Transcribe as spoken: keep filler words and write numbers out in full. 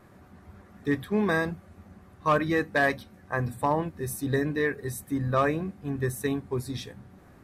The two men hurried back and found the cylinder still lying in the same position.